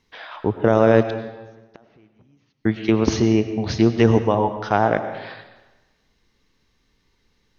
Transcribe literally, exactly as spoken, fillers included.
O Fraude tá feliz porque você conseguiu derrubar o cara.